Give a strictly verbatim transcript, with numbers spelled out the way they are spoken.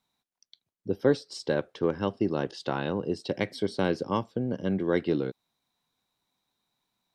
The first step to a healthy lifestyle is to exercise often and regularly.